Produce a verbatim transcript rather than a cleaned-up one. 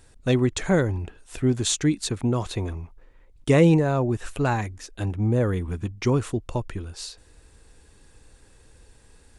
They returned through the streets of Nottingham, gay now with flags and merry with a joyful populace.